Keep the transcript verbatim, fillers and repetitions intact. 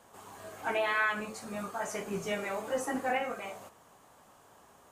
અને આ મીઠુ મેમ પાસેથી જે મેં ઓપરેશન કરાવ્યું ને